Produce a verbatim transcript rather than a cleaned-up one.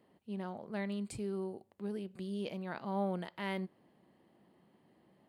you know, learning to really be in your own. And